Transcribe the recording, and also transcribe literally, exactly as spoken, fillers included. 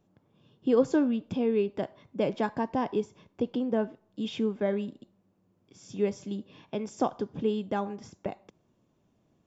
he also reiterated that Jakarta is taking the issue very seriously and sought to play down the spat